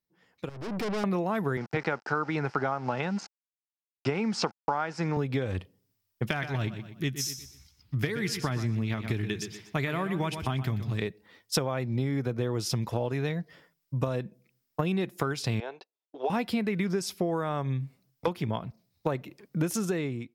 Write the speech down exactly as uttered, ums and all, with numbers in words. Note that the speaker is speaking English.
But I did go down to the library and pick up Kirby and the Forgotten Lands. Game surprisingly good. In fact, like, it's very surprisingly how good it is. Like, I'd already watched Pinecone play it, so I knew that there was some quality there. But playing it firsthand, why can't they do this for um, Pokemon? Like, this is a